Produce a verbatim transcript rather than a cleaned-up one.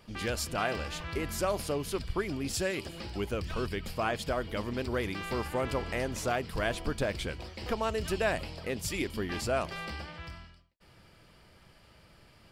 Just stylish, it's also supremely safe, with a perfect five-star government rating for frontal and side crash protection. Come on in today and see it for yourself.